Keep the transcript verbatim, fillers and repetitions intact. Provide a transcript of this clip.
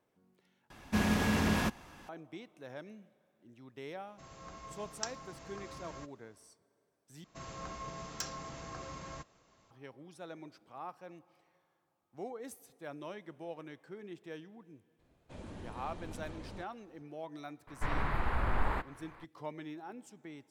In Bethlehem in Judäa zur Zeit des Königs Herodes. Sie nach Jerusalem und sprachen: Wo ist der neugeborene König der Juden? Wir haben seinen Stern im Morgenland gesehen und sind gekommen, ihn anzubeten.